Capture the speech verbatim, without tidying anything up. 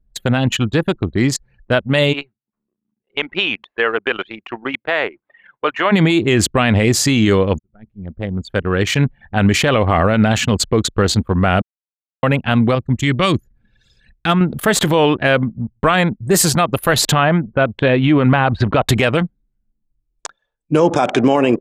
financial difficulties that may impede their ability to repay. Well, joining me is Brian Hayes, C E O of the Banking and Payments Federation, and Michelle O'Hara, National Spokesperson for M A B. Good morning and welcome to you both. Um, first of all, um, Brian, this is not the first time that uh, you and M A Bs have got together. No, Pat, good morning.